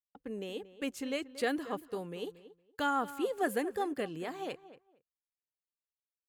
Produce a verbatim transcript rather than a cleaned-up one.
نے پچھلے چند ہفتوں میں کافی وزن کم کر لیا ہے۔